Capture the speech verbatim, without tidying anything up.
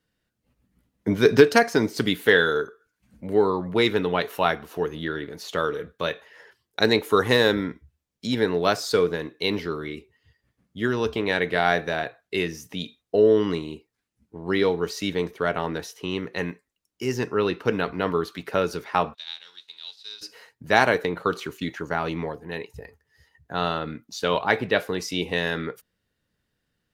The, the Texans, to be fair, were waving the white flag before the year even started. But I think for him, even less so than injury, you're looking at a guy that is the only real receiving threat on this team and isn't really putting up numbers because of how bad everything else is. That, I think, hurts your future value more than anything. Um, so I could definitely see him